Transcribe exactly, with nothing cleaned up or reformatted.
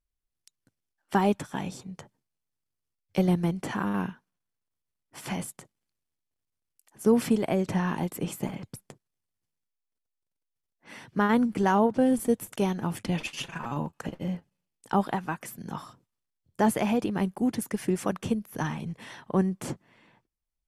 weitreichend, elementar, fest, so viel älter als ich selbst. Mein Glaube sitzt gern auf der Schaukel, auch erwachsen noch. Das erhält ihm ein gutes Gefühl von Kindsein und